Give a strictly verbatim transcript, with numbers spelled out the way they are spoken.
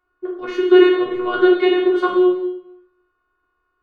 अशें तरेन अभिवादन केलें म्हूण सांगूं?